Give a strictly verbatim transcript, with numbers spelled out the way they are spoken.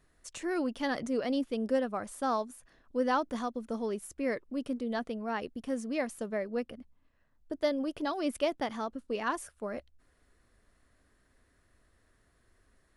It's true, we cannot do anything good of ourselves. Without the help of the Holy Spirit, we can do nothing right because we are so very wicked. But then we can always get that help if we ask for it.